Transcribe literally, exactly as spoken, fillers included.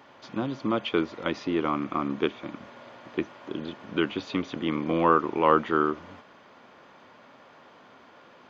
Not as much as I see it on, on Bitfin. They, there just seems to be more larger